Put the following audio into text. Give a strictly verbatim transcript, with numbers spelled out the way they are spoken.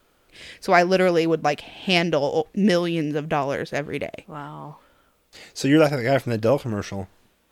So I literally would like handle millions of dollars every day. Wow. So you're like the guy from the Dell commercial.